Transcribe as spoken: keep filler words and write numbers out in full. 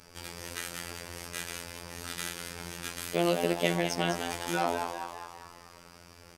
You wanna look at the camera and smile? No.